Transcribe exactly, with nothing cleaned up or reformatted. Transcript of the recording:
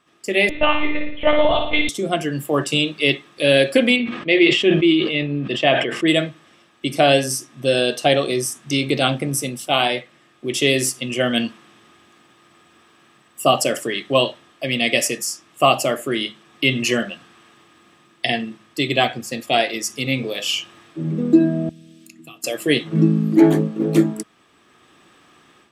Today's topic, struggle up page two hundred fourteen. It uh, could be, maybe it should be in the chapter Freedom, because the title is Die Gedanken sind frei, which is, in German, thoughts are free. Well, I mean, I guess it's thoughts are free in German. And Die Gedanken sind frei is in English. Thoughts are free.